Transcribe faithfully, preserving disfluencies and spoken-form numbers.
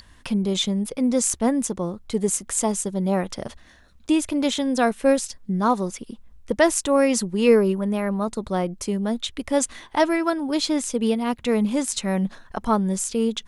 Conditions indispensable to the success of a narrative. These conditions are first, novelty. The best stories weary when they are multiplied too much because everyone wishes to be an actor in his turn upon the stage.